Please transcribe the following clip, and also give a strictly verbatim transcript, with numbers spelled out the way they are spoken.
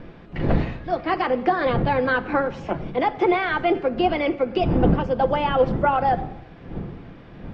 Look, I got a gun out there in my purse. And up to now, I've been forgiven and forgetting because of the way I was brought up.